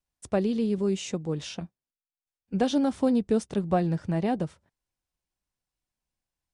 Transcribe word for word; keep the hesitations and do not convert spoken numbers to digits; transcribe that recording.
спалили его еще больше. Даже на фоне пестрых бальных нарядов